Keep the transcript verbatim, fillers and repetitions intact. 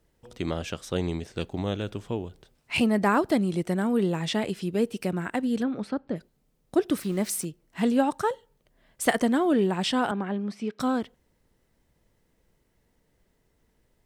وقتي مع شخصين مثلكما لا تفوت. حين دعوتني لتناول العشاء في بيتك مع أبي لم أصدق. قلت في نفسي: هل يعقل؟ سأتناول العشاء مع الموسيقار